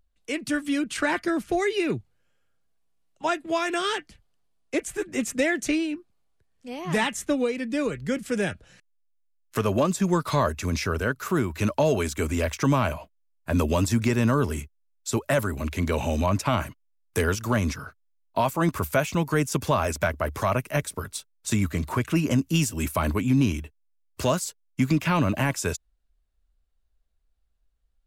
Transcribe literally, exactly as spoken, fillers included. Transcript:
interview tracker for you. Like, why not? It's the it's their team. Yeah. That's the way to do it. Good for them. For the ones who work hard to ensure their crew can always go the extra mile, and the ones who get in early so everyone can go home on time, there's Grainger, offering professional-grade supplies backed by product experts so you can quickly and easily find what you need. Plus, you can count on access